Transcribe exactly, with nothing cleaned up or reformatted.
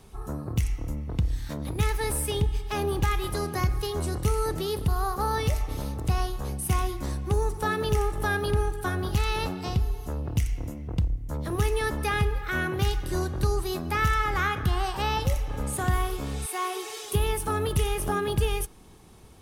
I never seen anybody do the things you do before. They say, move for me, move for me, move for me, hey, hey. And when you're done, I'll make you do it all again. So they say, dance for me, dance for me, dance.